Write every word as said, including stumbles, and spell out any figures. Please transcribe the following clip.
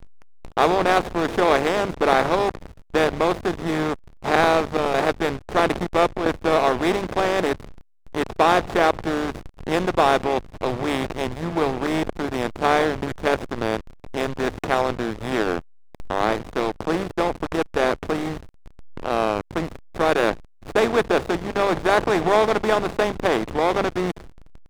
I won't ask for a show of hands, but I hope that most of you have uh, have been trying to keep up with uh, our reading plan. It's, it's five chapters in the Bible a week, and you will read through the entire New Testament in this calendar year. All right, so please don't forget that. Please, uh, please try to stay with us so you know exactly. We're all going to be on the same page. We're all going to be